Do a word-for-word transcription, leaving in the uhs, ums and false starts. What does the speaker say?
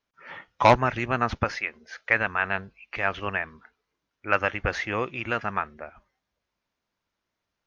Com arriben els pacients, què demanen i què els donem, la derivació i la demanda.